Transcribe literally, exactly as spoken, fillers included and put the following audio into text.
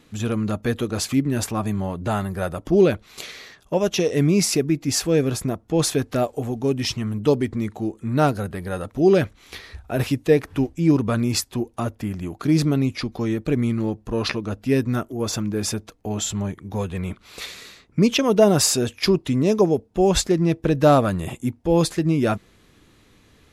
Obzirom da petog svibnja slavimo Dan grada Pule, ova će emisija biti svojevrsna posveta ovogodišnjem dobitniku nagrade grada Pule, arhitektu i urbanistu Atiliju Krizmaniću, koji je preminuo prošloga tjedna u osamdeset osmoj godini. Mi ćemo danas čuti njegovo posljednje predavanje i posljednji javni